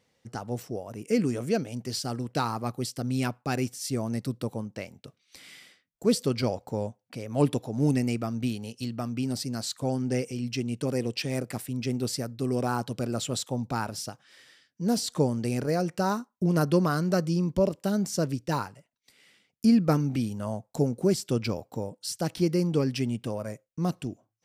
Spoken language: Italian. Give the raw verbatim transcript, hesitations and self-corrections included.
saltavo fuori e lui ovviamente salutava questa mia apparizione tutto contento. Questo gioco, che è molto comune nei bambini, il bambino si nasconde e il genitore lo cerca fingendosi addolorato per la sua scomparsa, nasconde in realtà una domanda di importanza vitale. Il bambino con questo gioco sta chiedendo al genitore: ma tu